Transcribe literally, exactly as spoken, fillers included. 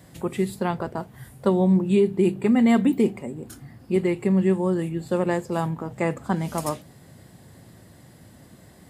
कुछ इस तरह का था। तो वो ये देख के मैंने अभी देखा है, ये ये देख के मुझे वो यूसुफ अलैहिस्सलाम का कैद खाने का वक्त